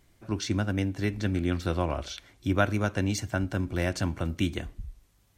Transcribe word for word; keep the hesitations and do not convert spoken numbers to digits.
aproximadament tretze milions de dòlars i va arribar a tenir setanta empleats en plantilla.